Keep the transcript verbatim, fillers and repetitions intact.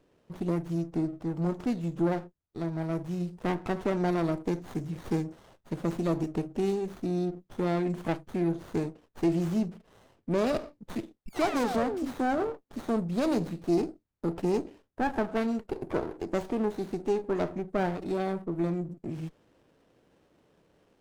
il a dit de, de montrer du doigt la maladie. Quand, quand tu as mal à la tête, c'est, c'est, c'est facile à détecter. Si tu as une fracture, c'est, c'est visible. Mais tu, tu as des gens qui sont, qui sont bien éduqués, ok, pas comprendre, parce que nos sociétés, pour la plupart, il y a un problème